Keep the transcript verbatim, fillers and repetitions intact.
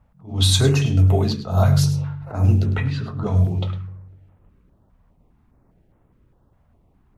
who was searching the boys' bags, found the piece of gold.